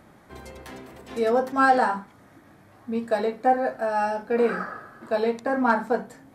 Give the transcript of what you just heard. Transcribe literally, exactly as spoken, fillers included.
यवतमाळला मी कलेक्टर कडे कलेक्टर मार्फत